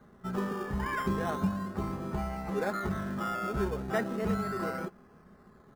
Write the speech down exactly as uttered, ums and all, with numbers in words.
Ya. Udah? Ganti helmnya dulu.